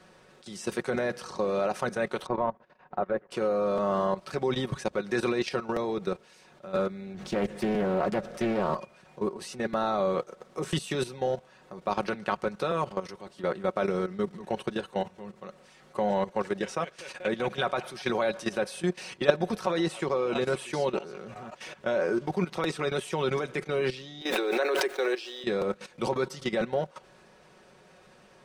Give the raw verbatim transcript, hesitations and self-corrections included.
qui s'est fait connaître euh, à la fin des années quatre-vingts avec euh, un très beau livre qui s'appelle Desolation Road, euh, qui a été euh, adapté à, au, au cinéma euh, officieusement euh, par John Carpenter. Je crois qu'il va, il va pas le, me, me contredire quand, quand, quand, quand je vais dire ça. Euh, donc il n'a pas touché le royalties là-dessus. Il a beaucoup travaillé sur euh, les notions de, euh, beaucoup de travaillé sur les notions de nouvelles technologies, de nanotechnologie, euh, de robotique également.